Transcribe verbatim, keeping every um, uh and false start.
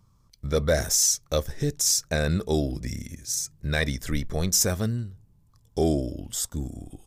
The best of hits and oldies. ninety-three point seven Old School.